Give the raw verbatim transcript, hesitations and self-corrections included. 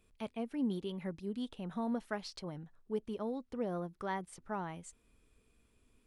At every meeting her beauty came home afresh to him, with the old thrill of glad surprise.